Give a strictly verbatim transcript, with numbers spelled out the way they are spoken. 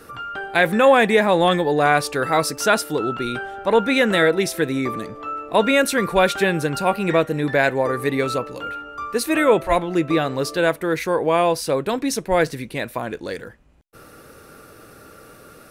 I have no idea how long it will last or how successful it will be, but I'll be in there at least for the evening. I'll be answering questions and talking about the new Badwater videos upload. This video will probably be unlisted after a short while, so don't be surprised if you can't find it later.